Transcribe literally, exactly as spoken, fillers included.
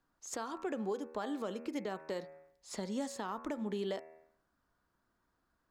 சாப்பிடும்போது பல் வலிக்குது டாக்டர், சரியா சாப்பிட முடியல.